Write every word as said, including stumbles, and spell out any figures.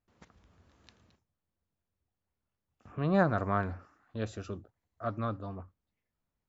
У меня нормально. Я сижу одна дома.